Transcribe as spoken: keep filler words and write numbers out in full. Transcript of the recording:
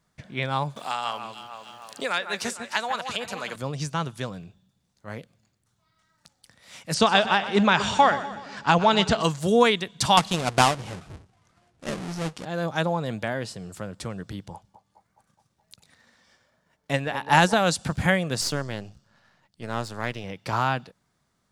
you know? Um, you know, because I don't want to paint him like a villain. He's not a villain, right? And so I, I, in my heart, I wanted to avoid talking about him. It was like, I don't, I don't want to embarrass him in front of two hundred people. And as I was preparing the sermon, you know, I was writing it, God